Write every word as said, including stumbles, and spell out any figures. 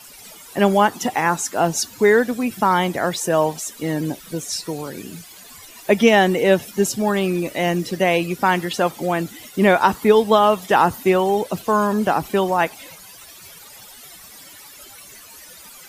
And I want to ask us, where do we find ourselves in the story? Again, if this morning and today you find yourself going, you know, I feel loved, I feel affirmed, I feel like